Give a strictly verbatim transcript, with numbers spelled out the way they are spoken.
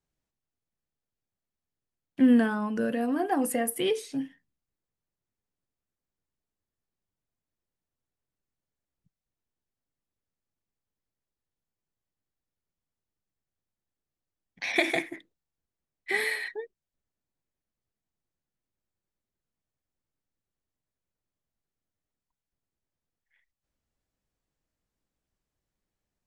Não, dorama não. Você assiste?